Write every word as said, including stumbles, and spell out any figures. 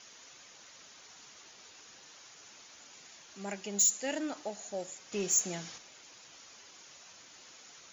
моргенштерн ohov песня